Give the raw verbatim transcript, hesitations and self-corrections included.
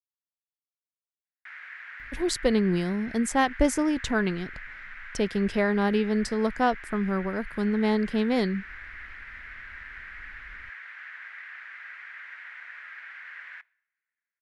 her spinning wheel and sat busily turning it, taking care not even to look up from her work when the man came in.